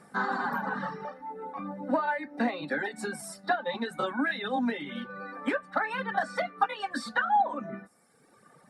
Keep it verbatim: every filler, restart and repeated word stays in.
Why, Painter, it's as stunning as the real me. You've created a symphony in stone.